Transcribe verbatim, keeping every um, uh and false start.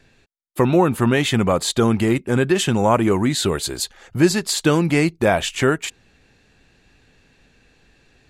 For more information about Stonegate and additional audio resources, visit stonegate dash church.